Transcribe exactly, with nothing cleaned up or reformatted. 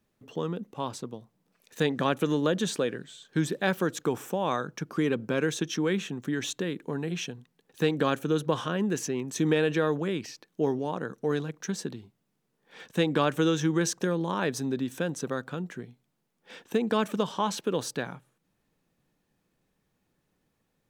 employment possible. Thank God for the legislators whose efforts go far to create a better situation for your state or nation. Thank God for those behind the scenes who manage our waste or water or electricity. Thank God for those who risk their lives in the defense of our country. Thank God for the hospital staff